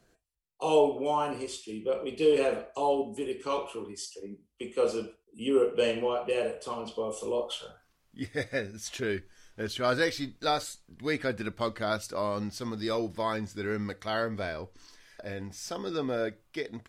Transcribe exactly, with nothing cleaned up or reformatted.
old wine history, but we do have old viticultural history because of Europe being wiped out at times by phylloxera. Yeah, that's true. That's true. I was actually, last week I did a podcast on some of the old vines that are in McLaren Vale, and some of them are getting